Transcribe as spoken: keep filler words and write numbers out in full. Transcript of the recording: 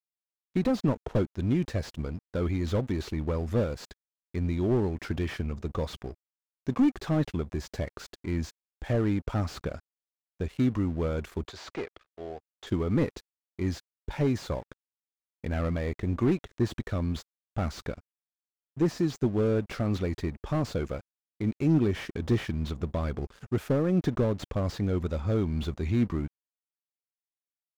He does not quote the New Testament, though he is obviously well versed in the oral tradition of the Gospel. The Greek title of this text is Peri Pascha. The Hebrew word for to skip or to omit is Pesach. In Aramaic and Greek, this becomes Pascha. This is the word translated Passover in English editions of the Bible, referring to God's passing over the homes of the Hebrews.